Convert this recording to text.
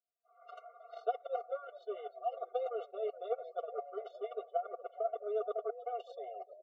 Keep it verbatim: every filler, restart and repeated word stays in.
Second and third seeds, Hall of Famers Dave Davis, the number three seed, and Jonathan Petraglia, the number two seed.